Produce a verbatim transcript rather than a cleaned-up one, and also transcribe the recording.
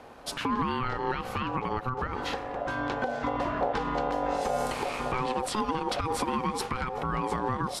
Real favorable approach. As you can see, the intensity of this bad burrows are